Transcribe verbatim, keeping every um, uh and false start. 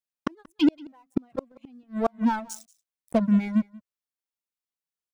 I'm not getting back to my overhanging warehouse, said the man.